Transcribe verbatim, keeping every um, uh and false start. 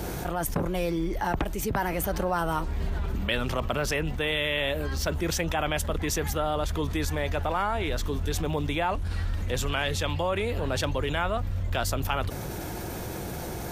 Carles Tornell a participar en aquesta trobada? Bé, doncs representa sentir-se encara més partícips de l'escoltisme català i escoltisme mundial. És una jambori, una jamborinada, que se'n fan a tot.